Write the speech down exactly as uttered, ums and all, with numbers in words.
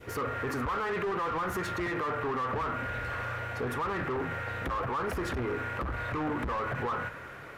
So which is one ninety-two dot one sixty-eight dot two dot one. So it's one ninety-two dot one sixty-eight dot two dot one.